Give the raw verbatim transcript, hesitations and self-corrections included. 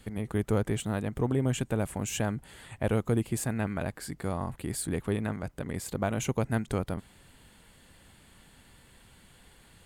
nélküli töltés ne legyen probléma, és a telefon sem erőlködik, hiszen nem melegszik a készülék, vagy én nem vettem észre, bár sokat nem töltöm.